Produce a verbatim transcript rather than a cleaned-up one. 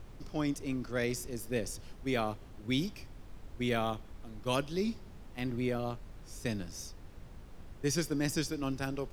point in grace is this: we are weak, we are ungodly, and we are sinners. This is the message that Nontando